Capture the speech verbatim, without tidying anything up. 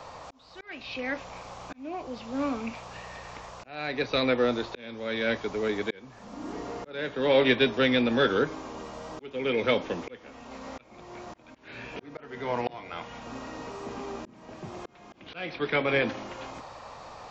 I'm sorry, Sheriff. I know it was wrong. I guess I'll never understand why you acted the way you did. But after all, you did bring in the murderer, with a little help from Flicka. We better be going along now. Thanks for coming in.